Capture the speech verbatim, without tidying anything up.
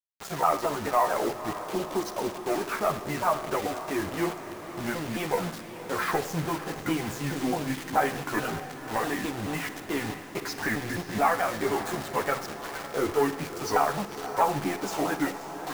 war dann gerade auch mit Fotos auf Deutschland, die haben darauf reagiert, wenn jemand erschossen wird, den sie so nicht leiden können, weil er eben nicht in extremen Lagern gehört, um es mal ganz äh, deutlich zu sagen. Darum geht es heute.